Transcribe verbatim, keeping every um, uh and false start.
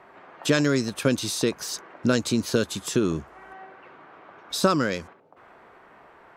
January the twenty-sixth, nineteen thirty-two. Summary.